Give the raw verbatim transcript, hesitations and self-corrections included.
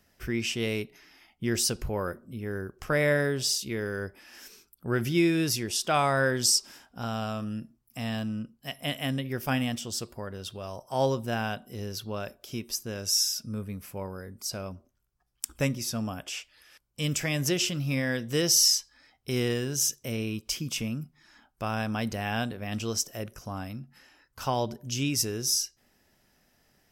appreciate your support, your prayers, your reviews, your stars, um, and, and and your financial support as well. All of that is what keeps this moving forward. So thank you so much. In transition here, this is a teaching by my dad, Evangelist Ed Klein, called Jesus,